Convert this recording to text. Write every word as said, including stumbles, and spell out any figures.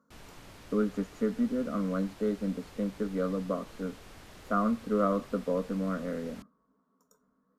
It was distributed on Wednesdays in distinctive yellow boxes found throughout the Baltimore area.